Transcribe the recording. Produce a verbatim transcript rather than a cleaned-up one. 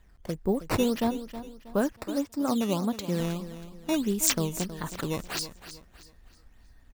They bought children, worked a little on the raw material, and resold them afterwards.